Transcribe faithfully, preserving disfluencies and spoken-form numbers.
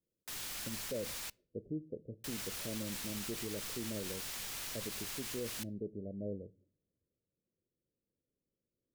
Instead, the teeth that precede the permanent mandibular premolars are the deciduous mandibular molars.